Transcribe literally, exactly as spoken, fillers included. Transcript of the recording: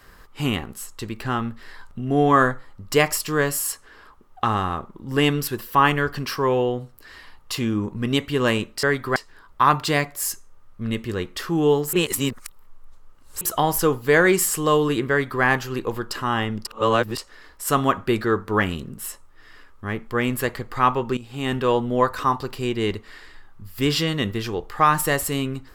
hands, to become more dexterous, uh, limbs with finer control, to manipulate very great objects, manipulate tools. It's also very slowly and very gradually over time developed somewhat bigger brains, right? Brains that could probably handle more complicated vision and visual processing,